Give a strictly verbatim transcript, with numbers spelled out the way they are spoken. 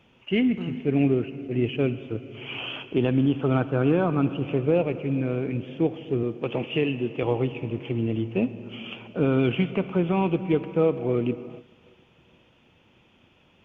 qui, mmh. selon le chancelier Scholz et la ministre de l'Intérieur, Nancy Faeser, est une, une source potentielle de terrorisme et de criminalité. Euh, jusqu'à présent, depuis octobre, les